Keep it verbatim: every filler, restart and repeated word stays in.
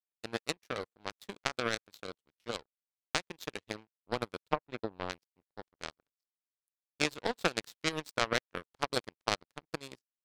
in the intro for my two other episodes with Joe, I consider him one of the top legal minds in corporate governance. He is also an experienced director of public and private companies